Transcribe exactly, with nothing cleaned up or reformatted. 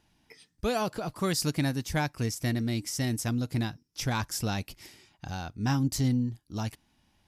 But of course, looking at the track list, then it makes sense. I'm looking at tracks like uh, Mountain, like